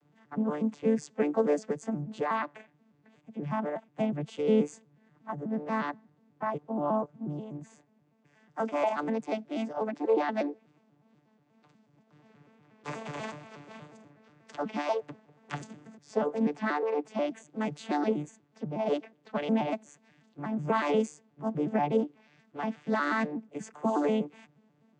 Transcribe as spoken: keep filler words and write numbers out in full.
I'm going to sprinkle this with some Jack. If you have a favorite cheese, other than that, by all means. Okay, I'm going to take these over to the oven. Okay, so in the time that it takes my chilies to bake, twenty minutes, my rice will be ready. My flan is cooling.